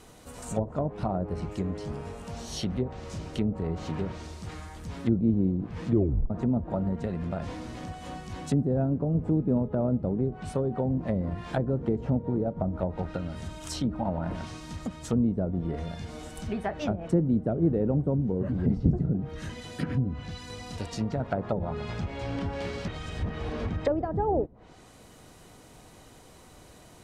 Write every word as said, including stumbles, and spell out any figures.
外口拍的就是经济实力、经济实力，尤其是啊，即马关系遮尔歹。真侪人讲主张台湾独立，所以讲诶，爱搁加抢几啊邦交国灯啊，试看卖啦，剩二十二个啦。二十一个。啊，这二十一个拢总无去的时阵，就真正歹毒啊！周一到周五。